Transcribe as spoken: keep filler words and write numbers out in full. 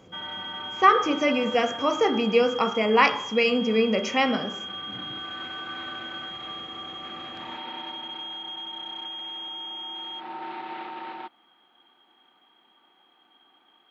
Some Twitter users posted videos of their lights swaying during the tremors.